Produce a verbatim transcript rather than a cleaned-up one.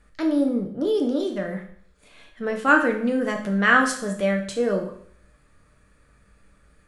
I mean, me neither. And my father knew that the mouse was there too.